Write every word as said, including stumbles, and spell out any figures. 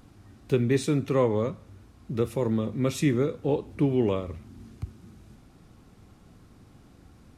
També se'n troba de forma massiva o tubular.